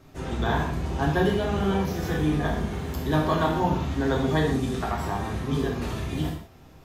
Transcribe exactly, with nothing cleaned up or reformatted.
Diba? Ang dali lang naman sasabihin na, ilang taon ako, nalabuhay na hindi kita kasama. Hindi, hindi.